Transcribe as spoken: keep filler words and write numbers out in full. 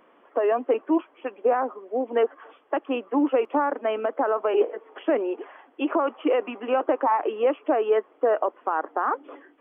stojącej tuż przy drzwiach głównych takiej dużej, czarnej, metalowej skrzyni. I choć biblioteka jeszcze jest otwarta,